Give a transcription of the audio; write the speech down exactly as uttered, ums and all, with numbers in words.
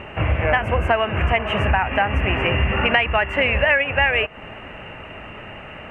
Yeah. That's what's so unpretentious about dance music. Be made by two very, very